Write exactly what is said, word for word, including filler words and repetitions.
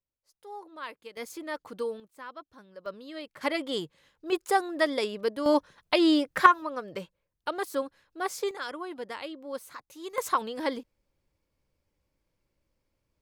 Stock market ꯑꯁꯤꯅ ꯈꯨꯗꯣꯡꯆꯥꯕ ꯐꯪꯂꯕ ꯃꯤꯑꯣꯏ ꯈꯔꯒꯤ ꯃꯤꯆꯪꯗ ꯂꯩꯕꯗꯨ ꯑꯩ ꯈꯥꯡꯕ ꯉꯝꯗꯦ, ꯑꯃꯁꯨꯡ ꯃꯁꯤꯅ ꯑꯔꯣꯏꯕꯗ ꯑꯩꯕꯨ ꯁꯥꯊꯤꯅ ꯁꯥꯎꯅꯤꯡꯍꯜꯂꯤ꯫